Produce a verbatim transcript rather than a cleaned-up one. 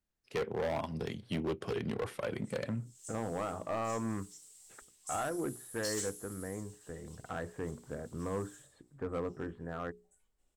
get wrong that you would put in your fighting game? Oh, wow. Um, I would say that the main thing I think that most developers now are